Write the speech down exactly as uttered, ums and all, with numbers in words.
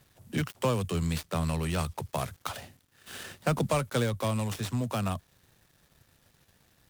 yksi toivotuimmista on ollut Jaakko Parkkali. Jaakko Parkkali, joka on ollut siis mukana